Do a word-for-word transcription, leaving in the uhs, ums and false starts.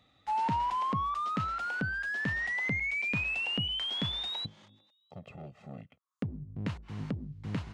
Control freak.